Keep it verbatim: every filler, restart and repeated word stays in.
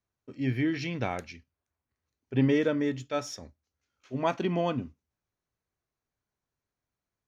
E virgindade. Primeira meditação. O matrimônio.